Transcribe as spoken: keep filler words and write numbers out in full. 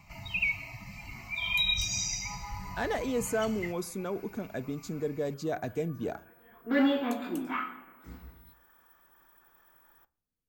Ana iya samun wasu nau'ukan abincin gargajiya a Gambia.